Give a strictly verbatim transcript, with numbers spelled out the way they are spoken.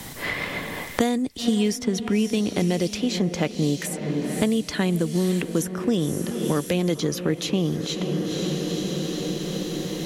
Then he used his breathing and meditation techniques anytime the wound was cleaned or bandages were changed.